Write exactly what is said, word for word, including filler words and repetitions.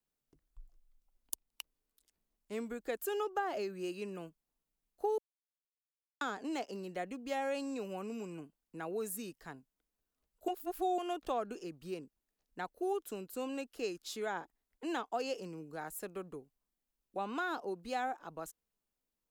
Mbirikatu no baa awiei no, kow a na enyidado biara nnyi hɔn mu no na wodzii kan. Kow fufuw no tɔɔ do ebien, na kow tuntum no kaa ekyir a na ɔyɛ animguase dodow. Wɔmaa obiara abɔs